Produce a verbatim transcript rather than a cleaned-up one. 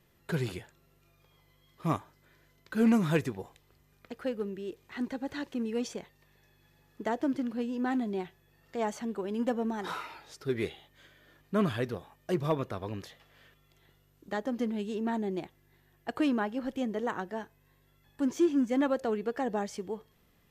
ꯀꯔꯤꯒꯤ ꯍꯥ ꯀꯩꯅꯣ ꯅꯪ ꯍꯥꯏꯔꯤꯗꯨꯕꯣ ꯑꯩꯈꯣꯏꯒꯨꯝꯕꯤ ꯍꯟꯊꯕ ꯊꯥꯛꯀꯤ ꯃꯤꯑꯣꯏꯁꯦ ꯗꯥ ꯇꯣꯝꯊꯤꯟ ꯈꯣꯏꯒꯤ ꯏꯃꯥꯅꯅꯦ ꯀꯌꯥ ꯁꯪꯒ ꯑꯣꯏꯅꯤꯡꯗꯕ ꯃꯥꯜꯂꯦ ꯊꯣꯏꯕꯤ ꯅꯪꯅ ꯍꯥꯏꯗꯣ ꯑꯩ ꯚꯥꯕ ꯇꯥꯕ ꯉꯝꯗ꯭ꯔꯦ ꯗꯥ ꯇꯣꯝꯊꯤꯟ ꯈꯣꯏꯒꯤ ꯏꯃꯥꯅꯅꯦ ꯑꯩꯈꯣꯏ ꯏꯃꯥꯒꯤ ꯍꯣꯇꯦꯜꯗ ꯂꯥꯛꯑꯒ ꯄꯨꯟꯁꯤ ꯍꯤꯡꯖꯅꯕ ꯇꯧꯔꯤꯕ ꯀꯔꯕꯥꯔꯁꯤꯕꯨ